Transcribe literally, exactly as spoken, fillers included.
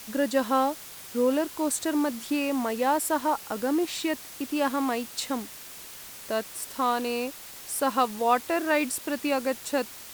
अग्रजः, रोलर्कोस्टर् मध्ये मया सह अगमिष्यत् इति अहम् ऐच्छम्। तत् स्थाने सः वाटर् रैड्स् प्रति अगच्छत्।